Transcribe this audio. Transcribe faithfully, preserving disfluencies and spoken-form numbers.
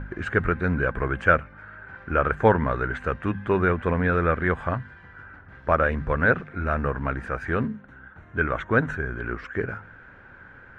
es que pretende aprovechar la reforma del Estatuto de Autonomía de La Rioja para imponer la normalización del vascuence, del euskera.